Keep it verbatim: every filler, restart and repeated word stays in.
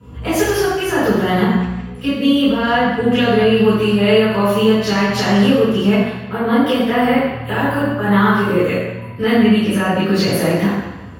ऐसा तो सबके साथ होता है ना, कितनी बार भूख लग रही होती है या कॉफ़ी या चाय चाहिए होती है और मन कहता है यार कोई बना के दे दे। नंदिनी के साथ भी कुछ ऐसा ही था।